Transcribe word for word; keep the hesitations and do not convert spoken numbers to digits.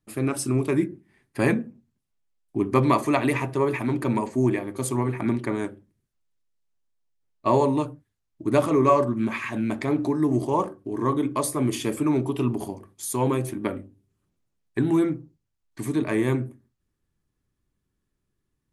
في نفس الموتة دي، فاهم؟ والباب مقفول عليه، حتى باب الحمام كان مقفول، يعني كسروا باب الحمام كمان. اه والله. ودخلوا لقوا المح- المكان كله بخار، والراجل اصلا مش شايفينه من كتر البخار، بس هو ميت في البانيو. المهم، تفوت الايام.